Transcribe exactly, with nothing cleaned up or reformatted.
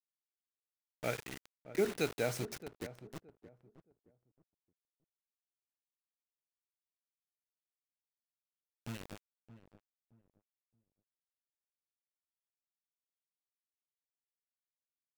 夜だって朝作って